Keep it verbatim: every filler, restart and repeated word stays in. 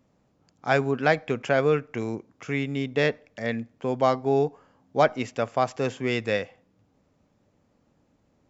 I would like to travel to Trinidad and Tobago what is the fastest way there